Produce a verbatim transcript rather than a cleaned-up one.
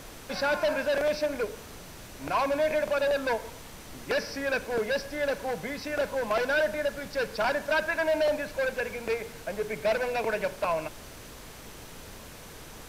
శాతం రిజర్వేషన్లు నామినేటెడ్ పదవుల్లో ఎస్సీలకు ఎస్టీలకు బీసీలకు మైనారిటీలకు ఇచ్చే చారిత్రాత్మక నిర్ణయం తీసుకోవడం జరిగింది అని చెప్పి గర్వంగా కూడా చెప్తా ఉన్నా.